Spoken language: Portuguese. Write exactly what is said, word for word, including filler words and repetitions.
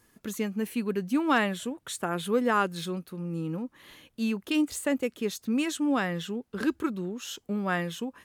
presente na figura de um anjo que está ajoelhado junto ao menino, e o que é interessante é que este mesmo anjo reproduz um anjo